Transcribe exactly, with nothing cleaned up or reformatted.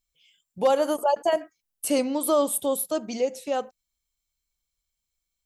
Bu arada zaten Temmuz Ağustos'ta bilet fiyatları